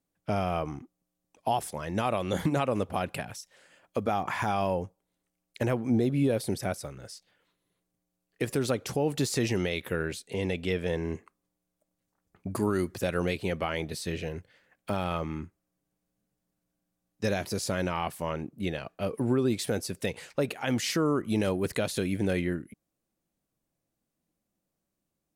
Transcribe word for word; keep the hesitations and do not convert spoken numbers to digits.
um, offline, not on the not on the podcast, about how, and how maybe you have some stats on this. If there's like twelve decision makers in a given group that are making a buying decision, um, that have to sign off on, you know, a really expensive thing. Like, I'm sure, you know, with Gusto, even though you're